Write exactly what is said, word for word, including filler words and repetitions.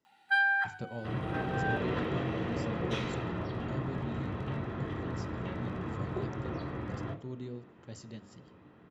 After all, speaking about music also never really opens and meant for elected custodial presidency.